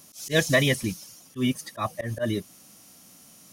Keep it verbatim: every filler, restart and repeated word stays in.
There's many asleep, twixt cup and the lip.